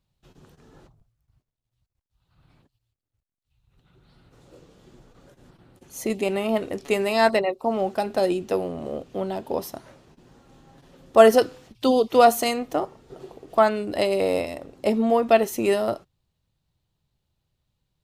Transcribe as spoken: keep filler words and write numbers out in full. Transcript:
Sí, tienen, tienden a tener como un cantadito, como una cosa. Por eso tu, tu acento cuando, es muy parecido.